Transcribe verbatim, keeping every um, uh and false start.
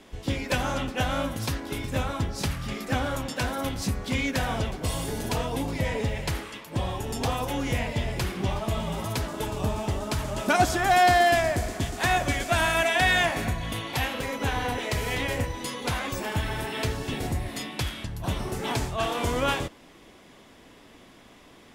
다시